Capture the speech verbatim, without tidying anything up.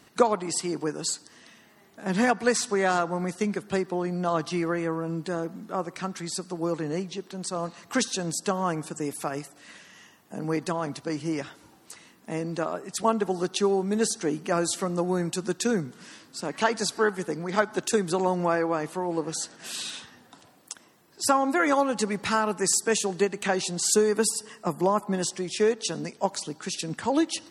God is here with us. And how blessed we are when we think of people in Nigeria and uh, other countries of the world, in Egypt and so on, Christians dying for their faith, and we're dying to be here. And uh, it's wonderful that your ministry goes from the womb to the tomb. So caters for everything. We hope the tomb's a long way away for all of us. So I'm very honoured to be part of this special dedication service of Life Ministry Church and the Oxley Christian College.